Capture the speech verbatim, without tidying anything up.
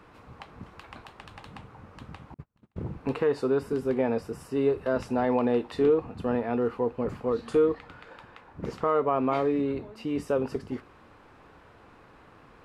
Okay, so this is, again, it's the C S nine one eight two. It's running Android four point four two. It's powered by Mali T seven sixty.